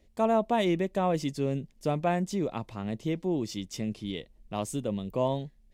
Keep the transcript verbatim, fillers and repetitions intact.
到了拜一要到的时阵，全班只有阿芳的贴布是清气的。老师就问讲：